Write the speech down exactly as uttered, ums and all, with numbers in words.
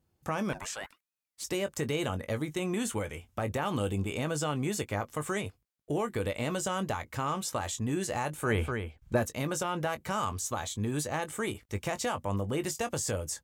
Prime membership. Stay up to date on everything newsworthy by downloading the Amazon Music app for free. Or go to amazon.com slash news ad free. That's amazon.com slash news ad free to catch up on the latest episodes